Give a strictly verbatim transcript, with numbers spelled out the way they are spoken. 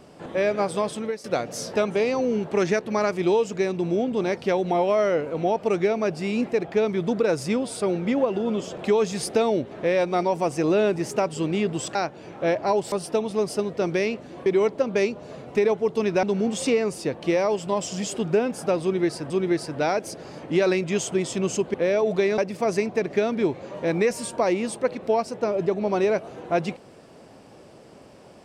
É, nas nossas universidades. Também é um projeto maravilhoso, Ganhando o Mundo, né, que é o maior, o maior programa de intercâmbio do Brasil. São mil alunos que hoje estão é, na Nova Zelândia, Estados Unidos. É, nós estamos lançando também, superior também, ter a oportunidade do Mundo Ciência, que é os nossos estudantes das universidades e, além disso, do ensino superior, é o ganhando de fazer intercâmbio é, nesses países para que possa, de alguma maneira, adquirir